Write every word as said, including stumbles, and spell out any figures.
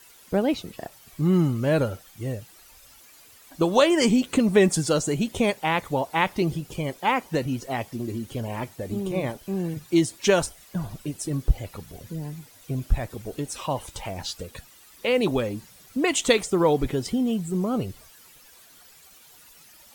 relationship. Mmm, meta. Yeah. The way that he convinces us that he can't act while acting he can't act, that he's acting that he can act that he mm, can't, mm. is just, oh, it's impeccable. Yeah. Impeccable. It's huff-tastic. Anyway, Mitch takes the role because he needs the money.